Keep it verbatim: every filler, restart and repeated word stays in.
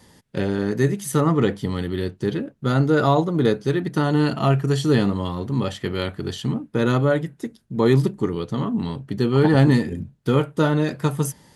Ee, dedi ki sana bırakayım hani biletleri. Ben de aldım biletleri. Bir tane arkadaşı da yanıma aldım. Başka bir arkadaşımı. Beraber gittik. Bayıldık gruba, tamam mı? Bir de böyle Çok hani iyi. dört tane kafası